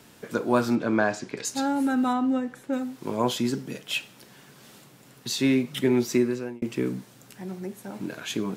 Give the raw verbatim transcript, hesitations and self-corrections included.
that wasn't a masochist. Oh, my mom likes them. Well, she's a bitch. Is she gonna see this on YouTube? I don't think so. No, she won't.